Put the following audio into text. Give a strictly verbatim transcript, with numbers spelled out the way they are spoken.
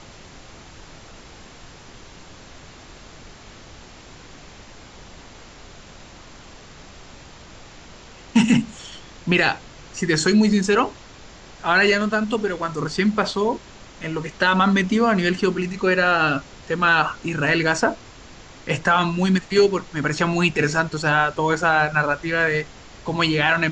Mira, si te soy muy sincero, ahora ya no tanto, pero cuando recién pasó, en lo que estaba más metido a nivel geopolítico era tema Israel-Gaza. Estaba muy metido porque me parecía muy interesante, o sea, toda esa narrativa de cómo llegaron